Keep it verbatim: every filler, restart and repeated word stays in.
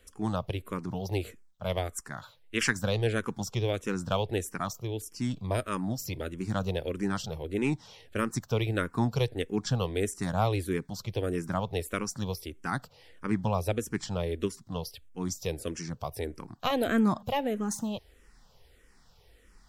napríklad v rôznych prevádzkach. Je však zrejme, že ako poskytovateľ zdravotnej starostlivosti má a musí mať vyhradené ordinačné hodiny, v rámci ktorých na konkrétne určenom mieste realizuje poskytovanie zdravotnej starostlivosti tak, aby bola zabezpečená jej dostupnosť poistencom, čiže pacientom. Áno, áno, práve vlastne